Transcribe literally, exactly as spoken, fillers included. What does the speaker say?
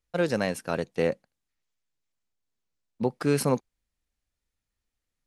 あるじゃないですか、あれって。僕、その、